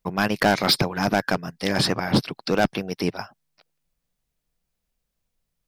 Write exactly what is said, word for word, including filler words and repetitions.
romànica restaurada que manté la seva estructura primitiva.